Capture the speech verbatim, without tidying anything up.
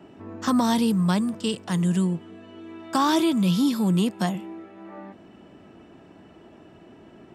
हमारे मन के अनुरूप कार्य नहीं होने पर